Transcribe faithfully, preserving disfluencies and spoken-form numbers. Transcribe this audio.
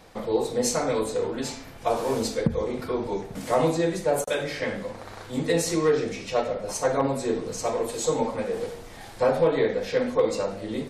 საქართველოს მესამე ოცეულის პატრულ ინსპექტორი კლგო. გამოძიების დაწყების შემდგომ ინტენსიურ რეჟიმში ჩატარდა საგამოძიებო და საპროცესო მოქმედებები. დათვალიერდა შემთხვევის ადგილი,